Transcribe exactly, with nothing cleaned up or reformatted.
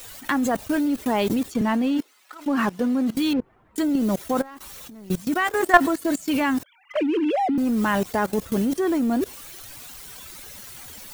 आनजादफोरनिफ्राय मिथिनानै गोमोहाबदोंमोन दि जोंनि नखरा नैजिबा रोजा बोसोर सिगां माल्टा गथ'नि जोलैमोन।